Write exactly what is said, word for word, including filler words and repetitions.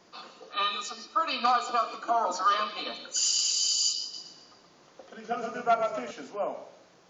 And there's some pretty nice healthy corals around here. Can you tell us a bit about the fish as well?